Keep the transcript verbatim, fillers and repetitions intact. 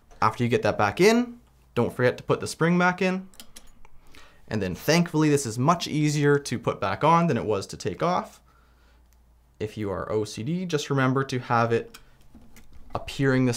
After you get that back in, don't forget to put the spring back in. And then thankfully, this is much easier to put back on than it was to take off. If you are O C D, just remember to have it appearing the